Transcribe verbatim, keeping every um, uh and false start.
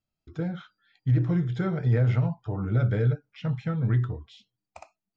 Il est producteur et agent pour le label Champion Records.